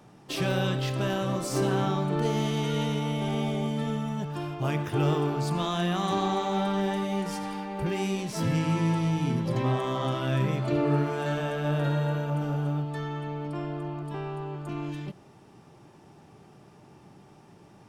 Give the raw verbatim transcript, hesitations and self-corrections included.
Church bells sounding, I close my eyes, please heed my prayer.